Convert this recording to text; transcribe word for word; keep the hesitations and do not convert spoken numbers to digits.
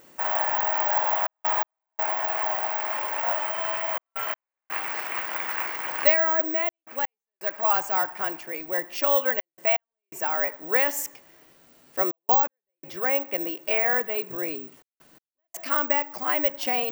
There are many places across our country where children and families are at risk from the water they drink and the air they breathe. Let's combat climate change